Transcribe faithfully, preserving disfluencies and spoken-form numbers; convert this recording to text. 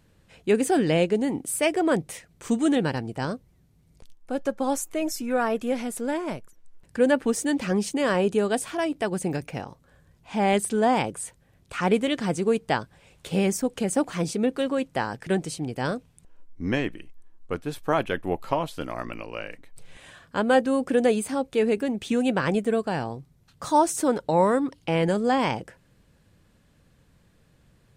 여기서 leg는 segment, 부분을 말합니다. But the boss thinks your idea has legs. 그러나 보스는 당신의 아이디어가 살아있다고 생각해요. has legs, 다리들을 가지고 있다. 계속해서 관심을 끌고 있다. 그런 뜻입니다. Maybe, but this project will cost an arm and a leg. 아마도 그러나 이 사업 계획은 비용이 많이 들어가요. cost an arm and a leg.